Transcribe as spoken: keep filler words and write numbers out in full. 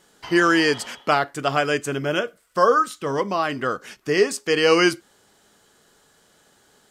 periods. Back to the highlights in a minute. First, a reminder, this video is